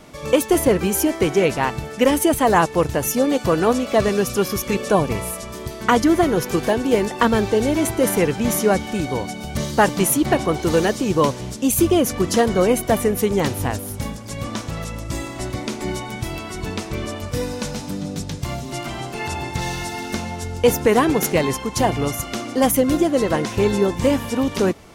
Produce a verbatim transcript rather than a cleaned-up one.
Este servicio te llega gracias a la aportación económica de nuestros suscriptores. Ayúdanos tú también a mantener este servicio activo. Participa con tu donativo y sigue escuchando estas enseñanzas. Esperamos que al escucharlos, la semilla del Evangelio dé fruto eterno.